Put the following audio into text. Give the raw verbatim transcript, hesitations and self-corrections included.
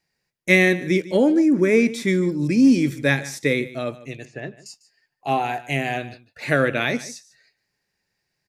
And the only way to leave that state of innocence uh, and paradise